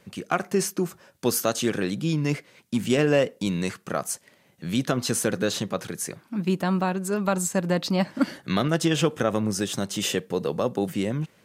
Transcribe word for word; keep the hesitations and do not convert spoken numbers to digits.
artystów, postaci religijnych i wiele innych prac. Witam cię serdecznie, Patrycjo. Witam bardzo, bardzo serdecznie. Mam nadzieję, że oprawa muzyczna ci się podoba, bo wiem,